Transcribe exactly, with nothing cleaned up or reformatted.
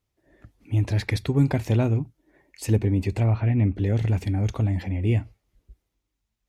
Mientras que estuvo encarcelado, se le permitió trabajar en empleos relacionados con la ingeniería.